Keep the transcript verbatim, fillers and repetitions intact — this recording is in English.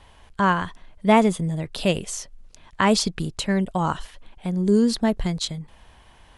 Ah, that is another case. I should be turned off and lose my pension.